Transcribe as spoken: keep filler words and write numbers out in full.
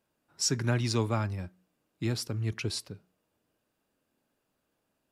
Sygnalizowanie: jestem nieczysty.